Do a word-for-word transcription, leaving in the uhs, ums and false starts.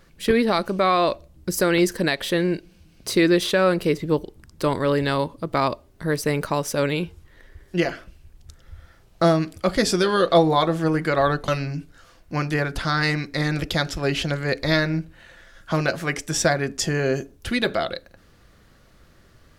Should we talk about Sony's connection to the show in case people don't really know about her saying call Sony? Yeah. Um, okay, so there were a lot of really good articles on One Day at a Time and the cancellation of it and how Netflix decided to tweet about it.